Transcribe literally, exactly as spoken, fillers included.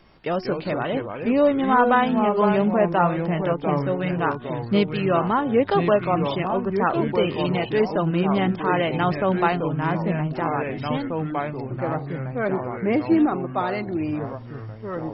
ပြောဆိုခဲ့ပါတယ်။ ဗီအိုအေ မြန်မာပိုင်းရန်ကုန်ရုံးခွဲတာဝန်ခံဒေါ်ခင်စိုးဝင်းကနေပြည်တော်မှာရွေးကောက်ပွဲကော်မရှင်ဥက္ကဋ္ဌဦးတင်အေးနဲ့တွေ့ဆုံမေးမြန်းထားတဲ့နောက်ဆုံးပိုင်းကိုနားဆင်နိုင်ကြပါပြီရှင်။ မဲရှင်းမှာမပါတဲ့လူတွေ